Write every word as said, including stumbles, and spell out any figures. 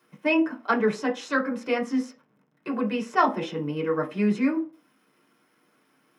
I think, under such circumstances, it would be selfish in me to refuse you.